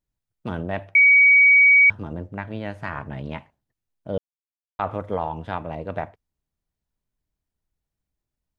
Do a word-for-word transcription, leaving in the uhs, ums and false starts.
เหมือนแบบเหมือนเป็นนักวิทยาศาสตร์หน่อยเงี้ยชอบทดลองชอบอะไรก็แบบ